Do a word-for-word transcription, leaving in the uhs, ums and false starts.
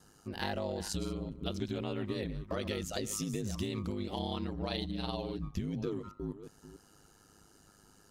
at all, so let's go to another game. Alright guys, I see this game going on right now. Do the